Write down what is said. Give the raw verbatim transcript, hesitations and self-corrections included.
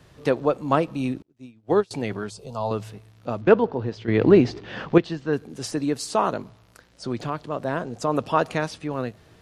at what might be the worst neighbors in all of uh, biblical history, at least, which is the, the city of Sodom. So we talked about that, and it's on the podcast if you want to